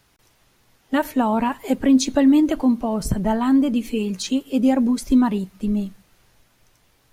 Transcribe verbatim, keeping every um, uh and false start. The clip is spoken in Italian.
La flora è principalmente composta da lande di felci e di arbusti marittimi.